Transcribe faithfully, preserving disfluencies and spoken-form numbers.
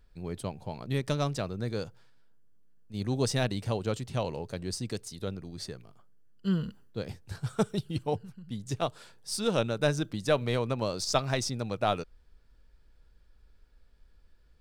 行为状况啊。因为刚刚讲的那个，你如果现在离开，我就要去跳楼，感觉是一个极端的路线嘛。嗯，对，有比较失衡了，但是比较没有那么伤害性那么大的。